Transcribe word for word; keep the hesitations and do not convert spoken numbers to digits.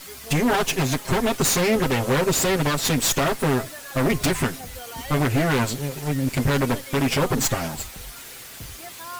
Do you watch, is the equipment the same? Do they wear the same, about the same stuff, or are we different over here as compared to the British Open styles?